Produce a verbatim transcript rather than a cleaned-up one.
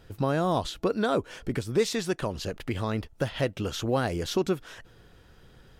of my arse. But no, because this is the concept behind the Headless Way, a sort of